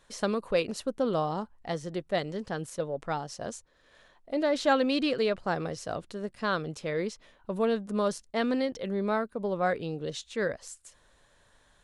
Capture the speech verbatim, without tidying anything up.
some acquaintance with the law as a defendant on civil process, and I shall immediately apply myself to the commentaries of one of the most eminent and remarkable of our English jurists.